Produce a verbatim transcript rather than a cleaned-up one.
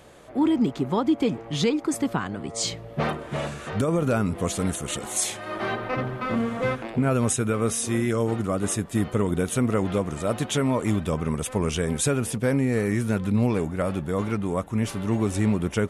Urednik i voditelj Željko Stefanović. Dobar dan, poštovani slušalci. Nadamo se da vas i ovog dvadeset prvog decembra u dobro zatičemo i u dobrom raspoloženju. Sedam stepeni je iznad nule u gradu Beogradu, ako ništa drugo zimu dočekujemo